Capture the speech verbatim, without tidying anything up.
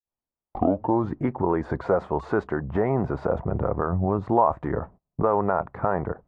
Kuko's equally successful sister Jane's assessment of her was loftier, though not kinder.